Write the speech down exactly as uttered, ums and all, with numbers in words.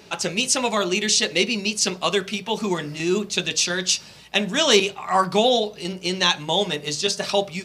uh, to meet some of our leadership, maybe meet some other people who are new to the church. And really, our goal in, in that moment is just to help you